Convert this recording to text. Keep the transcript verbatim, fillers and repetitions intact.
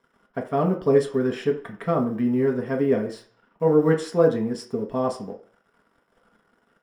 I found a place where the ship could come and be near the heavy ice, over which sledging is still possible.